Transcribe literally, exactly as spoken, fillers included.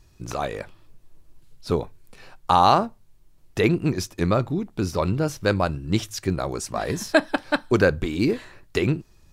sei. So. A. Denken ist immer gut, besonders wenn man nichts Genaues weiß. Oder B. Denken